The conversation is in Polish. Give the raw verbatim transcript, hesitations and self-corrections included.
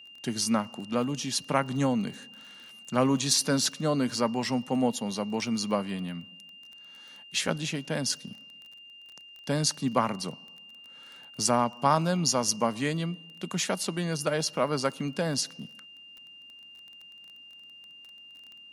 tych znaków, dla ludzi spragnionych, dla ludzi stęsknionych za Bożą pomocą, za Bożym zbawieniem. I świat dzisiaj tęskni. Tęskni bardzo. Za Panem, za zbawieniem, tylko świat sobie nie zdaje sprawy, za kim tęskni.